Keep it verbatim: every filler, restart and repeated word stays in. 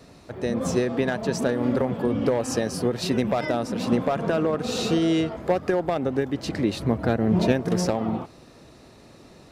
Atenție, bine, acesta e un drum cu două sensuri, și din partea noastră și din partea lor, și poate o bandă de bicicliști, măcar în centru sau...